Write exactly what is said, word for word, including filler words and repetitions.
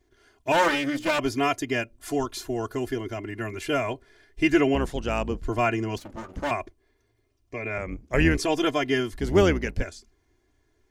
Ari, whose job is not to get forks for Cofield and Company during the show, he did a wonderful job of providing the most important prop. But um, are you insulted if I give – because Willie would get pissed.